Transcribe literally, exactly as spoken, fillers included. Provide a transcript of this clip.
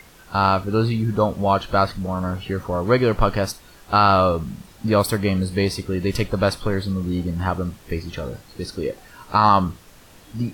Uh, for those of you who don't watch basketball and are here for our regular podcast, uh, the All-Star Game is basically they take the best players in the league and have them face each other. That's basically it. Um, the